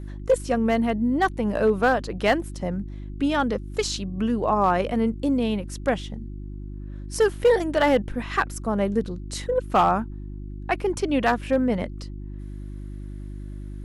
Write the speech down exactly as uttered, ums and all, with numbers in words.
This young man had nothing overt against him beyond a fishy blue eye and an inane expression. So, feeling that I had perhaps gone a little too far, I continued after a minute.